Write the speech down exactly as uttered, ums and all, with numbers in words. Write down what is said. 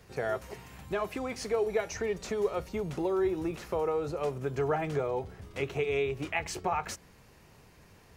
Tara. Now, a few weeks ago, we got treated to a few blurry leaked photos of the Durango, aka the Xbox